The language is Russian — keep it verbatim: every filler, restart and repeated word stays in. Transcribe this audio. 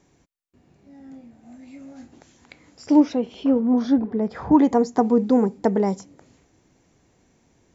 слушай фил мужик блядь хули там с тобой думать то блядь